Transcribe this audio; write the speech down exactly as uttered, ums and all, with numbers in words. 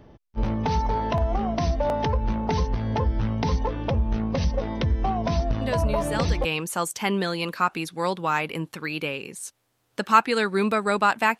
Nintendo's new Zelda game sells ten million copies worldwide in three days. The popular Roomba robot vacuum